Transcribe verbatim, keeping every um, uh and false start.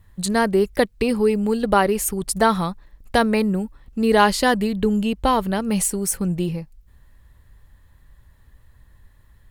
ਜਦੋਂ ਮੈਂ ਉਨ੍ਹਾਂ ਦੇ ਘਟੇ ਹੋਏ ਮੁੱਲ ਬਾਰੇ ਸੋਚਦਾ ਹਾਂ ਤਾਂ ਮੈਨੂੰ ਨਿਰਾਸ਼ਾ ਦੀ ਡੂੰਘੀ ਭਾਵਨਾ ਮਹਿਸੂਸ ਹੁੰਦੀ ਹੈ।